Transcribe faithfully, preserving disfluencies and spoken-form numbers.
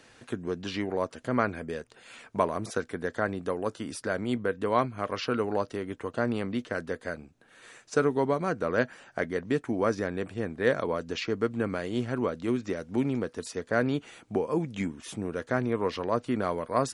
کردووە دژی وڵاتەکەمان هەبێت. بەڵام سەرکردەکانی دەوڵەتی ئیسلامی بەردەوام هەڕەشە لە وڵاتە یەکگرتووەکانی ئەمریکا دەکەن. سەرۆک ئۆباما دەڵێ ئەگەر بێت و وازیان لێ بهێنرێ ئەوە دەشێ ببنەمایی هەروە دێو زیادبوونی مەترسیەکانی بۆ ئەو دی و سنوورەکانی ڕۆژهەڵاتی ناوەڕاست